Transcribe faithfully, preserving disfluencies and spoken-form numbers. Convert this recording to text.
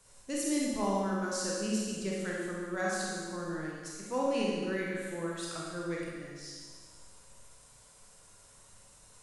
This min Palmer must at least be different from the rest of the Cormorants, if only in the greater force of her wickedness.